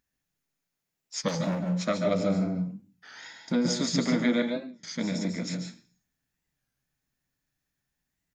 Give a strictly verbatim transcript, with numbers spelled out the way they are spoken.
Son, son cosas. Entonces, ¿usted prefiere en este caso?